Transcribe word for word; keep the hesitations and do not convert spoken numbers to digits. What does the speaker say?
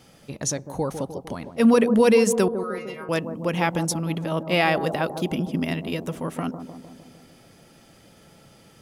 as a core focal point. And what what is the worry there? What what happens when we develop A I without keeping humanity at the forefront?